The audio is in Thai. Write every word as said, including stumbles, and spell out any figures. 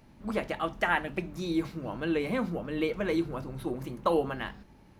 กูอยากจะเอาจานไปยีหัวมันเลยให้หัวมันเละไปเลยหัวสูงๆสิงโตมันอ่ะ